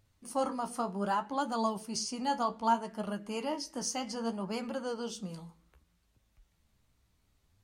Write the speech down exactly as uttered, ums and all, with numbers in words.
Informe favorable de l'Oficina del Pla de Carreteres de setze de novembre de dos mil.